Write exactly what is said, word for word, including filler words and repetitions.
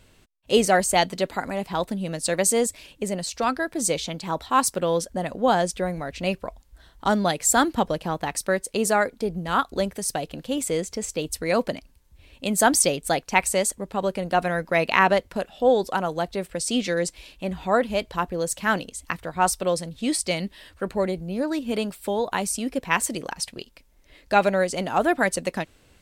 Azar said the Department of Health and Human Services is in a stronger position to help hospitals than it was during March and April. Unlike some public health experts, Azar did not link the spike in cases to states reopening. In some states, like Texas, Republican Governor Greg Abbott put holds on elective procedures in hard-hit populous counties after hospitals in Houston reported nearly hitting full I C U capacity last week. Governors in other parts of the country